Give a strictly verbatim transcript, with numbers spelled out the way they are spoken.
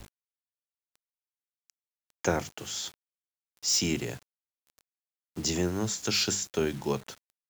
тартус сирия девяносто шестой год